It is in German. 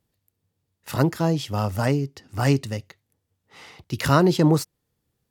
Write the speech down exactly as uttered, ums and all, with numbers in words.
Frankreich war weit, weit weg. Die Kraniche mussten